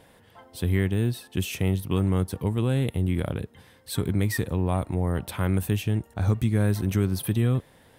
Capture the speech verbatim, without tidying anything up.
So here it is, just change the blend mode to overlay and you got it. So it makes it a lot more time efficient. I hope you guys enjoy this video.